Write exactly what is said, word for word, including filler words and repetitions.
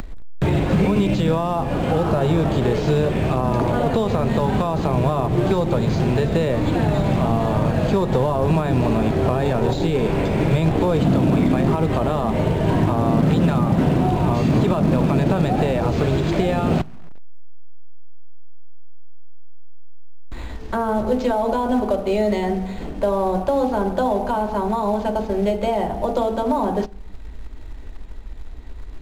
こんにちは、太田祐樹です。あ、お父さんとお母さんは京都に住んでて、あ、京都はうまいものいっぱいあるし、めんこい人もいっぱいあるから、あ、みんなあ気張ってお金貯めて遊びに来てや。あ、うちは小川信子っていうねんと、お父さんとお母さんは大阪住んでて、弟も私